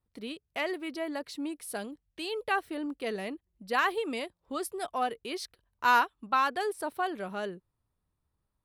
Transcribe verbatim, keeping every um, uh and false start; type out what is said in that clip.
अभिनेत्री एल. विजयलक्ष्मीक सङ्ग तीनटा फिल्म कयलनि जाहिमे हुस्न और इश्क आ बादल सफल रहल।